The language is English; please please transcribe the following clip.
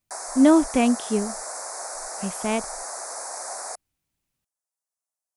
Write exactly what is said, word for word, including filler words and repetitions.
No, thank you, I said.